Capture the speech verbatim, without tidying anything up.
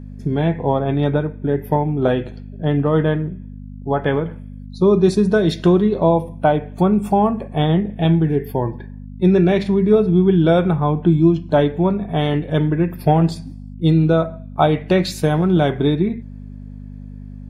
Mac or any other platform like Android and whatever. So this is the story of type one font and embedded font. In the next videos we will learn how to use type one and embedded fonts in the iText seven library.